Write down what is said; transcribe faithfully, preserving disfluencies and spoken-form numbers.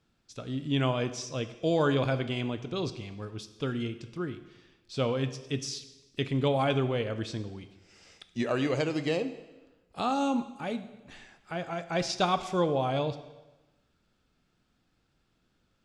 stuff. You, you know, it's like, or you'll have a game like the Bills game where it was thirty-eight to three. So it's it's it can go either way every single week. You, are you ahead of the game? Um, I, I I stopped for a while.